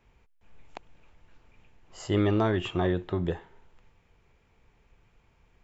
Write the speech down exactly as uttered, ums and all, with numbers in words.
семенович на ютубе